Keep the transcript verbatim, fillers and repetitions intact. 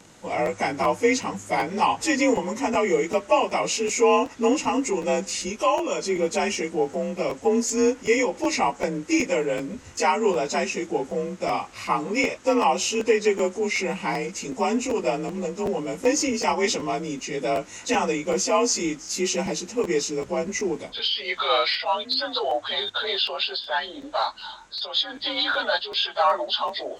而感到非常烦恼。最近我们看到有一个报道是说，农场主呢提高了这个摘水果工的工资，也有不少本地的人加入了摘水果工的行列。邓老师对这个故事还挺关注的，能不能跟我们分析一下为什么你觉得这样的一个消息其实还是特别值得关注的？这是一个双，甚至我可以可以说是三赢吧。首先第一个呢，就是当然农场主